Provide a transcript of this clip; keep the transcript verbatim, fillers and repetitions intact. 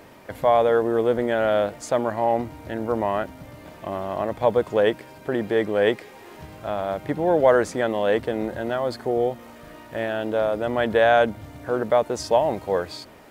My father, we were living in a summer home in Vermont uh, on a public lake, pretty big lake. Uh, people were water skiing on the lake, and, and that was cool. And uh, then my dad heard about this slalom course.